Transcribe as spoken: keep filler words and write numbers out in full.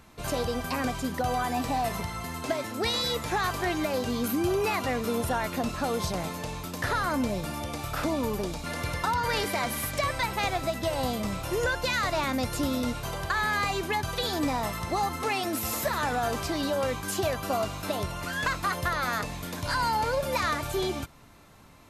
Amity go on ahead. But we proper ladies never lose our composure. Calmly, coolly, always a step ahead of the game. Look out, Amity. I, Rafina, will bring sorrow to your tearful face. Ha ha ha! Oh, naughty